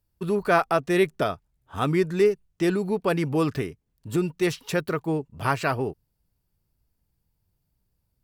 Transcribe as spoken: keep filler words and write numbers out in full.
उर्दूका अतिरिक्त हमिदले तेलुगु पनि बोल्थे जुन त्यस क्षेत्रको भाषा हो।